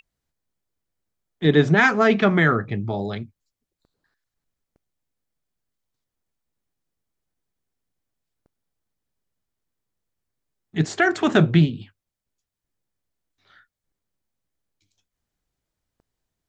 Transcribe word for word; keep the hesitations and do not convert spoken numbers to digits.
It is not like American bowling. It starts with a B.